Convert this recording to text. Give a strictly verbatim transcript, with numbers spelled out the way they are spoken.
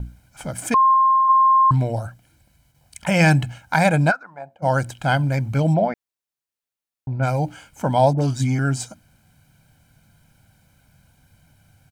fifty or more. And I had another mentor at the time named Bill Moy. Know from all those years